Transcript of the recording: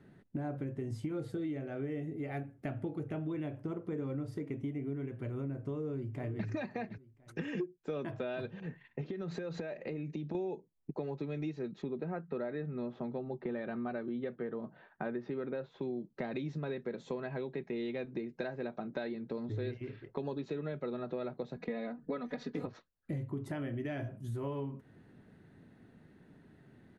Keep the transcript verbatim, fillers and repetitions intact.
nada pretencioso y a la vez eh, a- tampoco es tan buen actor, pero no sé qué tiene que uno le perdona todo y cae bien. Total. Es que no sé, o sea, el tipo, como tú me dices, sus dotes actorales no son como que la gran maravilla, pero a decir verdad, su carisma de persona es algo que te llega detrás de la pantalla. Entonces, Eh, como dice, uno le perdona todas las cosas que haga. Bueno, casi todo. Escúchame, mirá, yo